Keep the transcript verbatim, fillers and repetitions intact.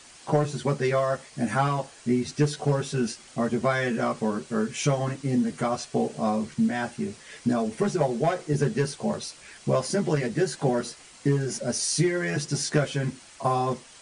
courses, what they are, and how these discourses are divided up or, or shown in the Gospel of Matthew. Now, first of all, what is a discourse? Well, simply a discourse is a serious discussion of